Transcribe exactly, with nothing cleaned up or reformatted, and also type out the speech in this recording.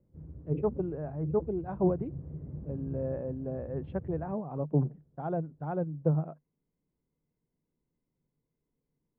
هيشوف ال... هيشوف القهوة دي، ال... ال... شكل القهوة على طول. تعالى تعالى نديها.